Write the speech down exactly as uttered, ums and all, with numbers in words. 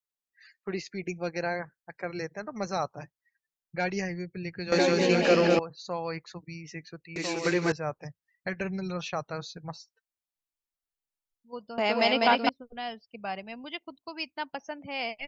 थोड़ी स्पीडिंग वगैरह कर लेते हैं तो मजा आता है। गाड़ी हाईवे पे लेके जाओ, चेकिंग करो, सौ, एक सौ बीस, एक सौ तीस, बड़े मजे आते हैं, एड्रेनल रश आता है उससे मस्त। वो तो है, मैंने काफी सुना है उसके बारे में, मुझे खुद को भी इतना पसंद है